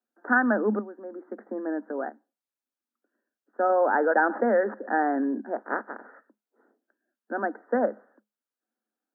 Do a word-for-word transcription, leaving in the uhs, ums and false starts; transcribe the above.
time my Uber was maybe sixteen minutes away. So I go downstairs and I ask. And I'm like, sis,